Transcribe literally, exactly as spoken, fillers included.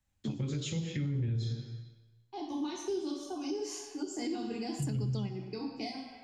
Só pode assistir um filme mesmo. É, por mais que os outros também não sejam obrigação que eu tô indo, porque eu quero